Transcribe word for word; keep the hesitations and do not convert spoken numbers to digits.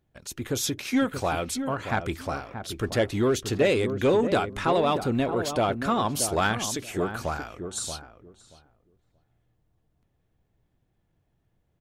Because secure because clouds secure are clouds happy clouds. Happy Protect clouds. yours today at go dot palo alto networks dot com slash secure clouds.